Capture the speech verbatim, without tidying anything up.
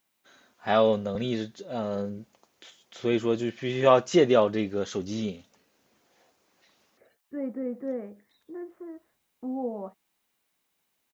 还有能力，嗯、所以说就必须要戒掉这个手机瘾。对对对，但是我